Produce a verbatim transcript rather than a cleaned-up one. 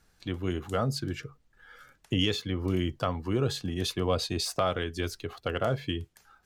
если вы в Ганцевичах, и если вы там выросли, если у вас есть старые детские фотографии,